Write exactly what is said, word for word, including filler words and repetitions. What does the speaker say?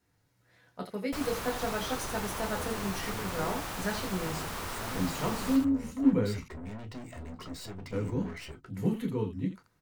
Odpowiedzi dostarcza warszawska wystawa Centrum Sztuki G O za siedem miesięcy. Czas w numerze. Ego, dwutygodnik.